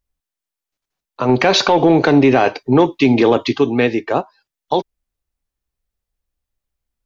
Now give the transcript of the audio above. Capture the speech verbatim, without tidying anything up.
En cas que algun candidat no obtingui l'aptitud mèdica, el